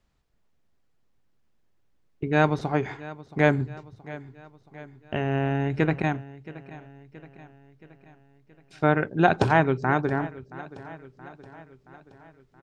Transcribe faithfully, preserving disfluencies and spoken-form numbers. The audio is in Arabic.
إجابة صحيحة. جامد. آه كده كام؟ فرق، لا، تعادل تعادل يا عم.